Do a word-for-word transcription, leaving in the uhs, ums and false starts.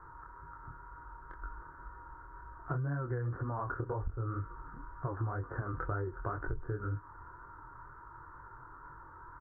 I'm now going to mark the bottom of my template by putting